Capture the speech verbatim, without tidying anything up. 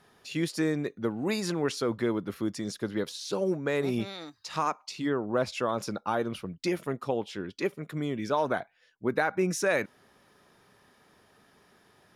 Houston, the reason we're so good with the food scene is because we have so many mm-hmm. top tier restaurants and items from different cultures, different communities, all that. With that being said,